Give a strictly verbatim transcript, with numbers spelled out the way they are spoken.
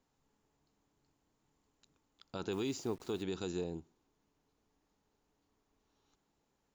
а ты выяснил кто тебе хозяин